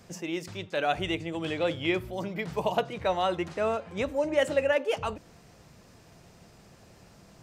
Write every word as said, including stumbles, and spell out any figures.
Series की तरह ही देखने को मिलेगा। ये फोन भी बहुत ही कमाल दिखता है। ये फोन भी ऐसा लग रहा है कि अब